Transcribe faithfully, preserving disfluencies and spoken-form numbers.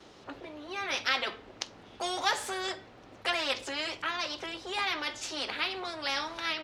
มันเป็นเหี้ยอะไรอ่ะเดี๋ยวกูก็ซื้อเกรดซื้ออะไรซื้อเหี้ยอะไรมาฉีดให้มึงแล้วไง